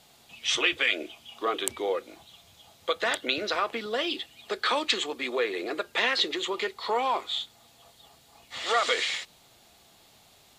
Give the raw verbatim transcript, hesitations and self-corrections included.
Sleeping, grunted Gordon. But that means I'll be late. The coaches will be waiting, and the passengers will get cross. Rubbish.